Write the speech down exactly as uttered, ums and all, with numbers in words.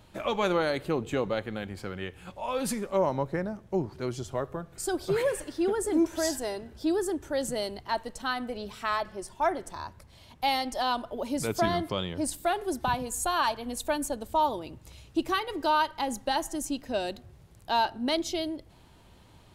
Oh, by the way, I killed Joe back in nineteen seventy-eight. Oh, is he, oh, I'm okay now? Oh, that was just heartburn? So he was, he was in prison. He was in prison at the time that he had his heart attack. And um, his That's friend, his friend was by his side, and his friend said the following. He kind of got, as best as he could, uh, mention